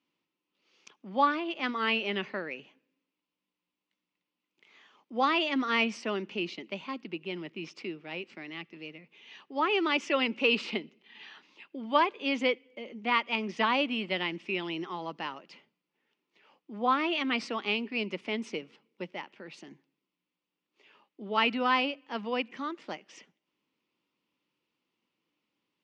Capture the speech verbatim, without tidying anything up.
Why am I in a hurry? Why am I so impatient? They had to begin with these two, right, for an activator. Why am I so impatient? What is it, that anxiety that I'm feeling, all about? Why am I so angry and defensive with that person? Why do I avoid conflicts?